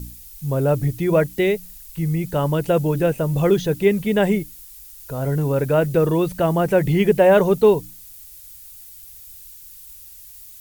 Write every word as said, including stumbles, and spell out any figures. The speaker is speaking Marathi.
मला भीती वाटते की मी कामाचा बोजा सांभाळू शकेन की नाही, कारण वर्गात दररोज कामाचा ढीग तयार होतो.